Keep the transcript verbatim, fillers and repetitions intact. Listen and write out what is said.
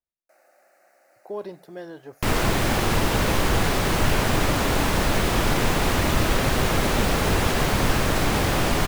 According to manager